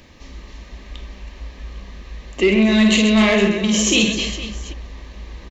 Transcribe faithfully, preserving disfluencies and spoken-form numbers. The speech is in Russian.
Ты меня начинаешь бесить.